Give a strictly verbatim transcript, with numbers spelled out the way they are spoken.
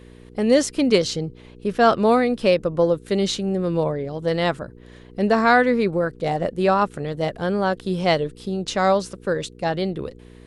In this condition, he felt more incapable of finishing the memorial than ever, and the harder he worked at it, the oftener that unlucky head of King Charles the First got into it.